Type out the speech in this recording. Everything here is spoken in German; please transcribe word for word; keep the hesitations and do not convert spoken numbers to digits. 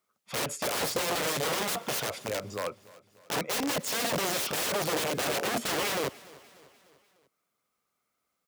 falls die Ausnahmeregelung abgeschafft werden soll. Am Ende zählen diese Schreiben sogar mit einer unverhohlenen